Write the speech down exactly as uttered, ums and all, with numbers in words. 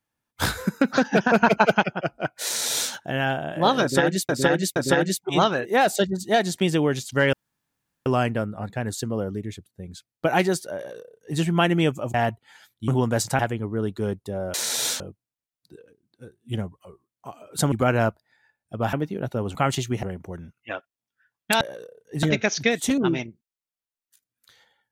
and, uh, love it. So it just, so it just, so it just, love it. Yeah. So it just, yeah, it just means that we're just very aligned on, on kind of similar leadership things. But I just, uh, it just reminded me of, of Dad, who will invest in time, having a really good, uh, uh, you know, uh, someone brought it up about having with you. And I thought it was a conversation we had very important. Yeah. No, uh, I think know, that's good too. I mean,